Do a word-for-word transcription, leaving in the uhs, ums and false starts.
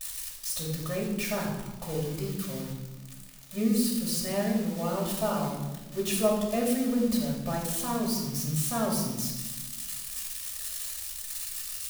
stood the great trap called a decoy, used for snaring the wild fowl which flocked every winter by thousands and thousands.